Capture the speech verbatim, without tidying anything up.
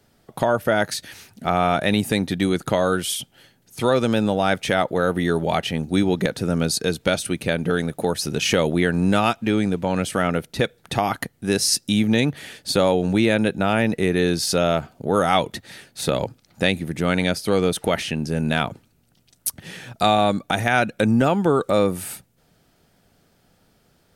Carfax, uh, anything to do with cars, throw them in the live chat wherever you're watching. We will get to them as, as best we can during the course of the show. We are not doing the bonus round of Tip Talk this evening. So when we end at nine, it is uh, we're out. So thank you for joining us. Throw those questions in now. Um, I had a number of